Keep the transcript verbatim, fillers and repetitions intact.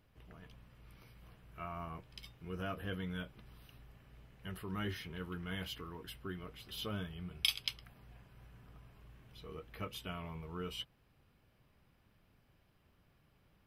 plant uh, without having that information. Every master looks pretty much the same, and so that cuts down on the risk.